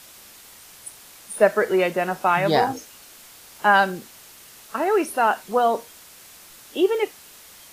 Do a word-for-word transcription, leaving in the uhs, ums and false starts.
separately identifiable. Yes. Um, I always thought, well, even if